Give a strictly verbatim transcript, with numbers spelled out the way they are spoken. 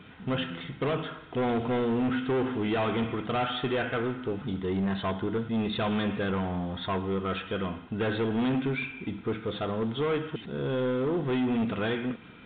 Mas que pronto, com, com um estofo e alguém por trás seria a casa de topo. E daí nessa altura, inicialmente eram, salvo eu, acho que eram dez elementos e depois passaram a dezoito. Uh, houve aí um interregno.